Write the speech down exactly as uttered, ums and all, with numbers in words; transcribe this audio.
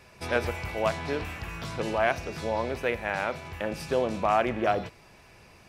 as a collective to last as long as they have and still embody the idea